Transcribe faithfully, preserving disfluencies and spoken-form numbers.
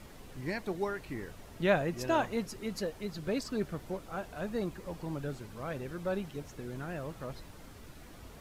You have to work here. Yeah, it's not. Know? It's it's a it's basically a perform. I, I think Oklahoma does it right. Everybody gets their N I L across